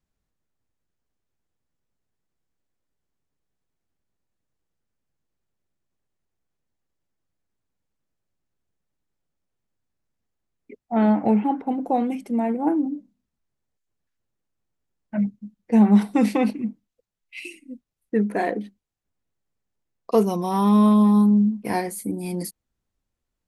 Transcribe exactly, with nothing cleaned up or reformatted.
Aa, Orhan Pamuk olma ihtimali var mı? Tamam. Tamam. Süper. O zaman gelsin yeni